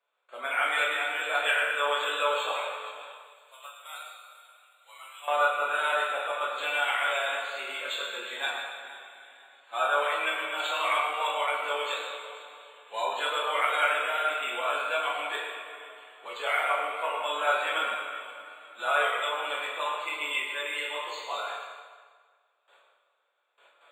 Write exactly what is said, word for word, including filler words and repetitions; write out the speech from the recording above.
فمن عمل بأمر الله عز وجل وشرعه فقد فاز، ومن خالف ذلك فقد جنى على نفسه أشد الجناح. هذا وإن مما شرعه الله عز وجل وأوجبه على عباده وألزمهم به وجعله فرضا لازما لا يعذرون بتركه فريضة الصلاة.